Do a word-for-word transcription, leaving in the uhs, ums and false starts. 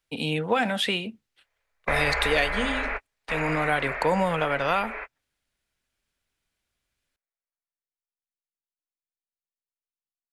Y bueno, sí, pues estoy allí, tengo un horario cómodo, la verdad.